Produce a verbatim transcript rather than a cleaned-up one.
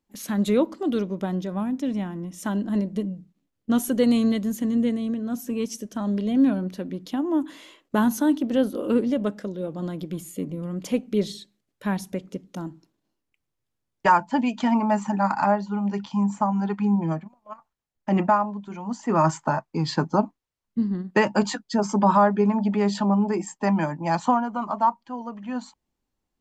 Sence yok mudur bu? Bence vardır yani. Sen hani de- nasıl deneyimledin? Senin deneyimin nasıl geçti tam bilemiyorum tabii ki ama ben sanki biraz öyle bakılıyor bana gibi hissediyorum. Tek bir perspektiften. Ya tabii ki hani mesela Erzurum'daki insanları bilmiyorum ama hani ben bu durumu Sivas'ta yaşadım. Hı hı. Ve açıkçası Bahar benim gibi yaşamanı da istemiyorum. Yani sonradan adapte olabiliyorsun